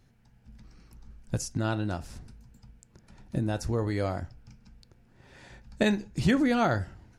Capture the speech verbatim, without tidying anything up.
That's not enough. And that's where we are. And here we are.